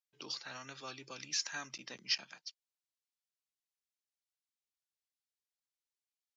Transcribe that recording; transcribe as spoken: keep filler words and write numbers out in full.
دختران والیبالیست هم دیده میشود.